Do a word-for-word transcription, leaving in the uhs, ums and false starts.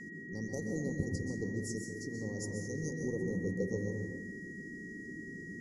Нам также необходимо добиться эффективного снижения уровня боеготовности.